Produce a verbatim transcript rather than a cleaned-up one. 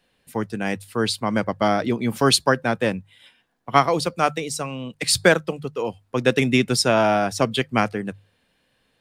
for tonight. First, mamaya papa, yung, yung first part natin, makakausap natin isang ekspertong totoo pagdating dito sa subject matter na